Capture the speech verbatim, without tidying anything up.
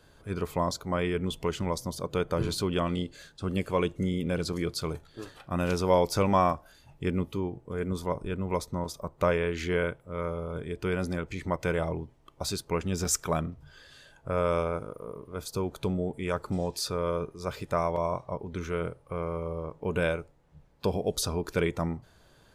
Hydroflask mají jednu společnou vlastnost a to je ta, hmm. že jsou dělaný z hodně kvalitní nerezové oceli. Hmm. A nerezová ocel má jednu, tu, jednu, zvla, jednu vlastnost a ta je, že uh, je to jeden z nejlepších materiálů, asi společně se sklem, uh, ve vztahu k tomu, jak moc uh, zachytává a udržuje uh, odér toho obsahu, který tam